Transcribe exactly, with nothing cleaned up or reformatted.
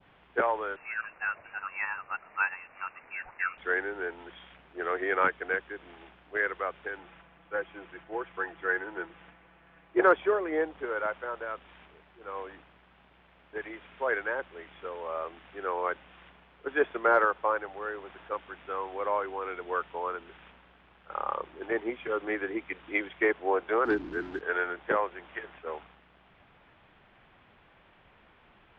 Calvin. Training, and you know, he and I connected, and we had about ten sessions before spring training, and you know, shortly into it, I found out, you know, that he's quite an athlete. So, um, you know, I, it was just a matter of finding where he was a comfort zone, what all he wanted to work on, and um, and then he showed me that he could, he was capable of doing it, and, and an intelligent kid. So.